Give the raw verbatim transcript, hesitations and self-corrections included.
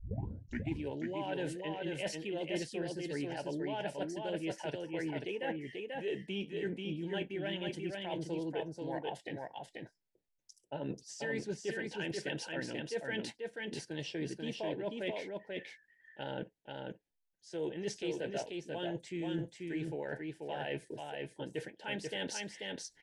to give you a lot of S Q L data sources where you have a lot of flexibility as to how to query your data, the, the, the, the, you might be running into these problems a little bit more often. More often. Um, series um, with different timestamps are no different. different. I'm just going to show you the default real quick. Real quick. Uh, uh, So in this case, so in this case, one, two, one, two, three, four, three, four, five, five on different timestamps. Timestamps.